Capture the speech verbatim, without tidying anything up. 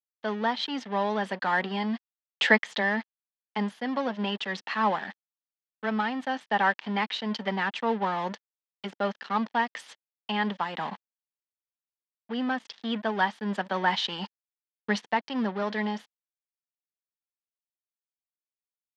the Leshy's role as a guardian, trickster, and symbol of nature's power reminds us that our connection to the natural world is both complex and vital. We must heed the lessons of the Leshy, respecting the wilderness